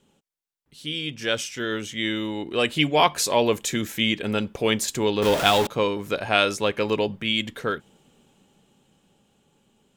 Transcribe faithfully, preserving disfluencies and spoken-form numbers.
He gestures you, like, he walks all of two feet and then points to a little alcove that has, like, a little bead curtain.